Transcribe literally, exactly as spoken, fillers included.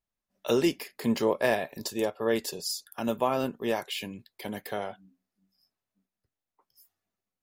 A leak can draw air into the apparatus and a violent reaction can occur.